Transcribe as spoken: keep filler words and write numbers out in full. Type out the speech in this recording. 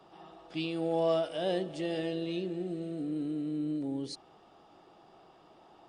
وأجل مسمى